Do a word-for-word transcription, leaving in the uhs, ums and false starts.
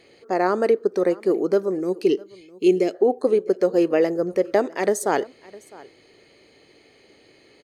பராமரிப்பு துறைக்கு உதவும் நோக்கில் இந்த ஊக்குவிப்பு தொகை வழங்கும் திட்டம் அரசால்